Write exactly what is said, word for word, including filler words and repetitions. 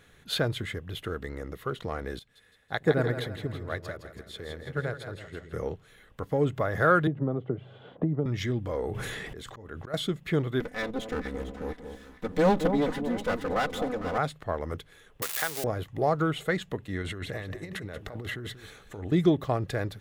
censorship disturbing. And the first line is, academics and human rights advocates say an internet censorship bill proposed by Heritage Minister Stephen Guilbeault is, quote, aggressive, punitive, and disturbing, is, quote. The bill to be introduced after lapsing in the last Parliament would penalize bloggers, Facebook users, and internet publishers for legal content